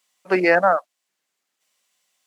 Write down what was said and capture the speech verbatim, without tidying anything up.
तो ये है ना